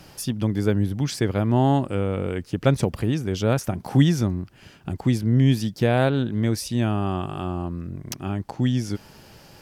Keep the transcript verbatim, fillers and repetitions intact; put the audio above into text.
Donc des amuse-bouches, c'est vraiment euh, qu'il y ait plein de surprises déjà. C'est un quiz, un quiz musical, mais aussi un, un, un quiz